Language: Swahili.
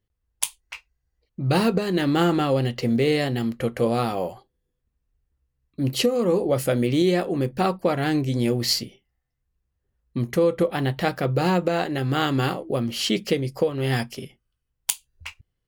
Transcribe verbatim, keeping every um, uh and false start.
Baba na mama wanatembea na mtoto wao. Mchoro wa familia umepakwa rangi nyeusi. Mtoto anataka baba na mama wamshike mikono yake.